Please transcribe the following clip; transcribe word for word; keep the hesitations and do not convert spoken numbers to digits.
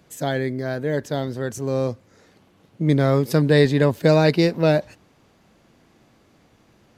exciting. Uh, there are times where it's a little, you know, some days you don't feel like it, but